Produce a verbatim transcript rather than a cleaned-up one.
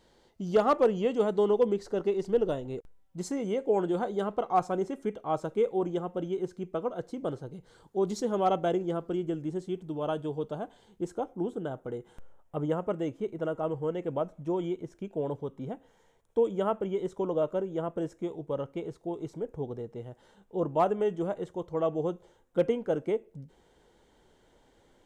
यहाँ पर ये जो है दोनों को मिक्स करके इसमें लगाएंगे, जिससे ये कोण जो है यहाँ पर आसानी से फिट आ सके और यहाँ पर ये इसकी पकड़ अच्छी बन सके, और जिससे हमारा बैरिंग यहाँ पर ये जल्दी से सीट दोबारा जो होता है इसका लूज ना पड़े। अब यहाँ पर देखिए इतना काम होने के बाद जो ये इसकी कोण होती है, तो यहाँ पर ये इसको लगाकर यहाँ पर इसके ऊपर रख के इसको इसमें ठोक देते हैं, और बाद में जो है इसको थोड़ा बहुत कटिंग करके